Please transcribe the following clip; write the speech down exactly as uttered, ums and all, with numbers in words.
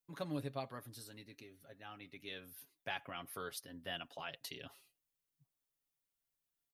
I'm coming with hip hop references. I need to give, I now need to give background first and then apply it to you.